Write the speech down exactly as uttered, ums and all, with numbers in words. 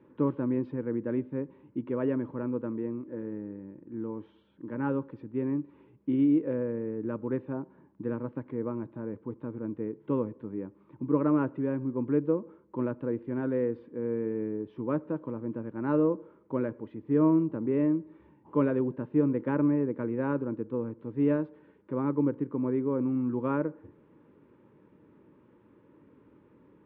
también se revitalice y que vaya mejorando también eh, los ganados que se tienen y eh, la pureza de las razas que van a estar expuestas durante todos estos días. Un programa de actividades muy completo, con las tradicionales eh, subastas, con las ventas de ganado, con la exposición también, con la degustación de carne de calidad durante todos estos días, que van a convertir, como digo, en un lugar